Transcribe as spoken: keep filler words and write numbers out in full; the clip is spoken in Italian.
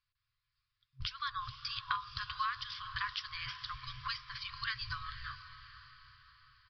Giovanotti ha un tatuaggio sul braccio destro con questa figura di donna.